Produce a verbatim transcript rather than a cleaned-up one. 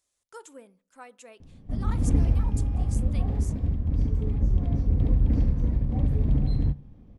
Goodwin, cried Drake, the life's going out of these things.